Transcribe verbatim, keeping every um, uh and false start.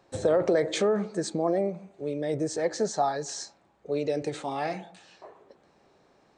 Third lecture this morning, we made this exercise. We identify